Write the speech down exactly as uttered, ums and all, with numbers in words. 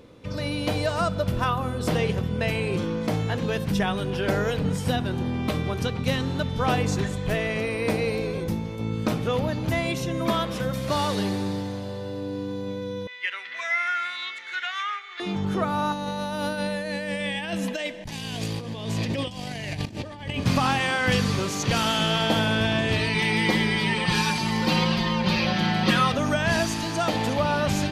Of the powers they have made, and with Challenger and Seven, once again the price is paid. Though a nation watch her falling, yet a world could only cry as they pass from us to glory, riding fire in the sky. Now the rest is up to us.